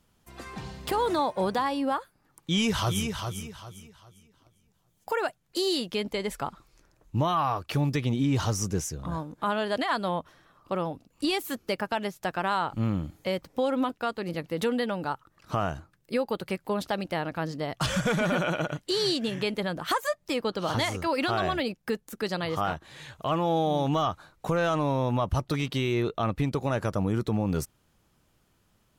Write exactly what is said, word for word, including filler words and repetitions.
今日のお題はいいはず。いいはず。これはいい限定ですか？まあ基本的にいいはずですよね。あ, あれだね、あのこのイエスって書かれてたから、うん、えーと、ポール・マッカートニーじゃなくてジョン・レノンが、はい、ヨーコと結婚したみたいな感じでいいに限定なんだ。はずっていう言葉はね、今日いろんなものにくっつくじゃないですか。はいはい、あのーうん、まあこれあのー、まあパッと聞きあのピンとこない方もいると思うんです。